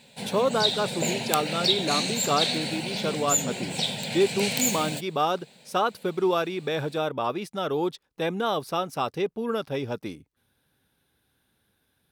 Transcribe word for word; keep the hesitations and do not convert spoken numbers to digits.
છ દાયકા સુધી ચાલનારી લાંબી કારકિર્દીની શરૂઆત હતી, જે ટૂંકી માંદગી બાદ સાત ફેબ્રુઆરી બે હજાર બાવીસના રોજ તેમના અવસાન સાથે પૂર્ણ થઈ હતી.